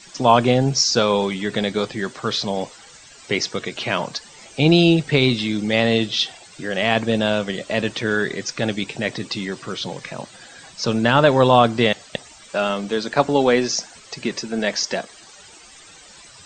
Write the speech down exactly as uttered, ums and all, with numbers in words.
login, so you're going to go through your personal Facebook account. Any page you manage, you're an admin of, or your editor, it's going to be connected to your personal account. So now that we're logged in, um, there's a couple of ways to get to the next step.